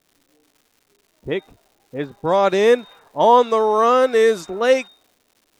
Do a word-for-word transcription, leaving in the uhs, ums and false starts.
Kick is brought in. On the run is Lake